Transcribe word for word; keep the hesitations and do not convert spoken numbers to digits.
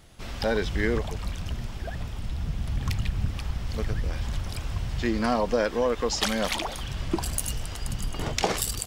That is beautiful. Look at that. Gee, nailed that right across the mouth.